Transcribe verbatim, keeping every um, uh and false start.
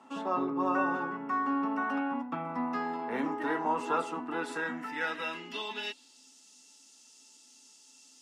salvar. Entremos a su presencia dándole